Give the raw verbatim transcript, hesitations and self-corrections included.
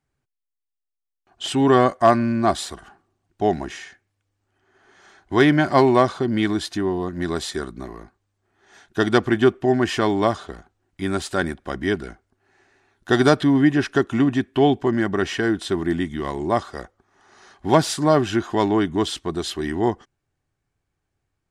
Сура Ан-Наср. Помощь. Во имя Аллаха Милостивого, Милосердного. Когда придет помощь Аллаха и настанет победа, когда ты увидишь, как люди толпами обращаются в религию Аллаха, восславь же хвалой Господа своего